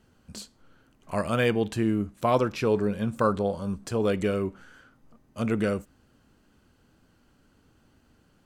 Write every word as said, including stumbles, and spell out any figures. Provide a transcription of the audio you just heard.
are unable to father children infertile until they go undergo